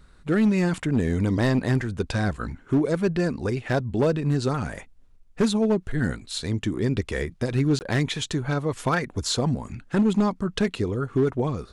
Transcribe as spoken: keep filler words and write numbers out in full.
During the afternoon, a man entered the tavern who evidently had blood in his eye. His whole appearance seemed to indicate that he was anxious to have a fight with someone and was not particular who it was.